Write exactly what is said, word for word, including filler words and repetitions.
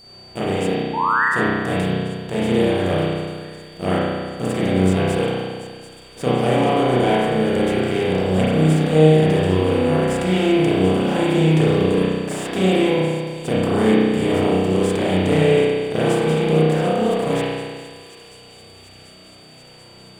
Amazing. So, thank you. Thank you, and, uh, alright, let's get into this episode. So, I'm on my way back from the adventure game at Lakers today. I did a little bit of hard skiing, did a little bit of hiking, did a little bit of skating. It's a great, beautiful blue sky day. And I was thinking about a couple of questions.